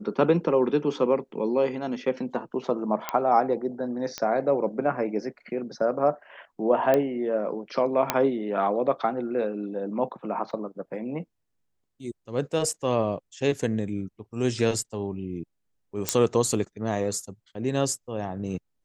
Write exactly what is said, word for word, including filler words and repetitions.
طب انت لو رضيت وصبرت، والله هنا انا شايف انت هتوصل لمرحلة عالية جدا من السعادة، وربنا هيجازيك خير بسببها. وهي وان شاء الله هيعوضك عن ال- ال- الموقف اللي حصل لك ده، فاهمني؟ أكيد. طب انت يا اسطى شايف ان التكنولوجيا يا اسطى وال- ووسائل التواصل الاجتماعي يا اسطى بتخلينا يا اسطى يعني